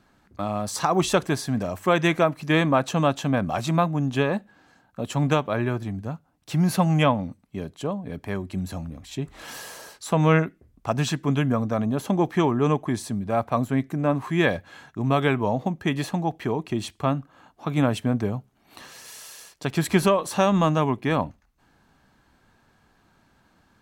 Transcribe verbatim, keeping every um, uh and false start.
아, 사 부 시작됐습니다. 프라이데이 깜키대의 맞춰 맞춰맨 마지막 문제 정답 알려드립니다. 김성령이었죠. 예, 배우 김성령 씨. 선물 받으실 분들 명단은요. 선곡표 올려놓고 있습니다. 방송이 끝난 후에 음악 앨범 홈페이지 선곡표 게시판 확인하시면 돼요. 자, 계속해서 사연 만나볼게요.